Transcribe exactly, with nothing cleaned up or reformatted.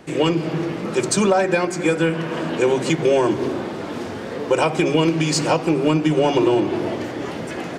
One, if two lie down together, they will keep warm. But how can one be, how can one be warm alone?